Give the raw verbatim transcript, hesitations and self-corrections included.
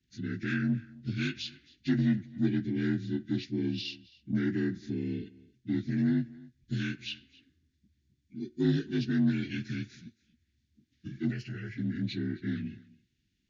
And again, perhaps didn't really believe that this was needed for the economy. Perhaps there's been a investigation into um,